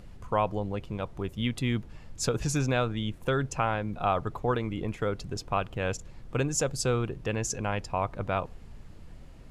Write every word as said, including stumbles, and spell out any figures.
problem linking up with YouTube. So this is now the third time uh, recording the intro to this podcast. But in this episode, Dennis and I talk about